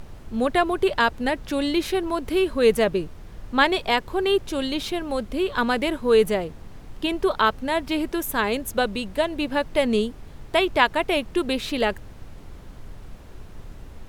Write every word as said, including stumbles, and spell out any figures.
মোটামুটি আপনার চল্লিশের মধ্যেই হয়ে যাবে, মানে এখন এই চল্লিশের মধ্যেই আমাদের হয়ে যায়, কিন্তু আপনার যেহেতু সায়েন্স বা বিজ্ঞান বিভাগটা নেই, তাই টাকাটা একটু বেশি লাগ